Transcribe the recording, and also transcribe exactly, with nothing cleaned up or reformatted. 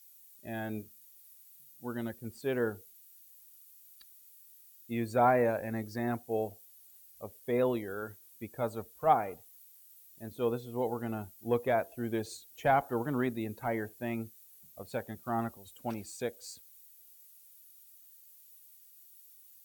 And we're going to consider Uzziah an example of failure because of pride. And so this is what we're going to look at through this chapter. We're going to read the entire thing of Second Chronicles twenty-six.